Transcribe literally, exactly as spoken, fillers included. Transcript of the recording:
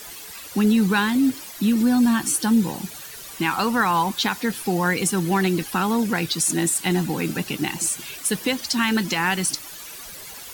When you run, you will not stumble. Now, overall, chapter four is a warning to follow righteousness and avoid wickedness. It's the fifth time a dad is